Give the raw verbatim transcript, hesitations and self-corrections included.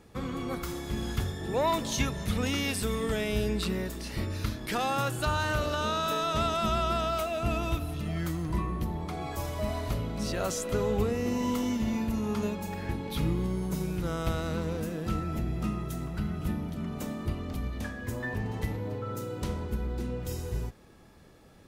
Won't you please arrange it, 'cause I love you just the way you look tonight.